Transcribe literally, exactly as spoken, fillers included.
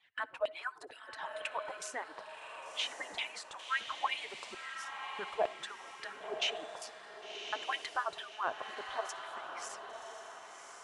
and when Hildegard heard what they said, she made haste to wipe away the tears that wept to roll down her cheeks, and went about her work with a pleasant face.